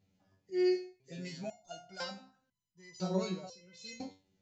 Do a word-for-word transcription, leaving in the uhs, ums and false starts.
y el mismo al plan de desarrollo. Así lo hicimos.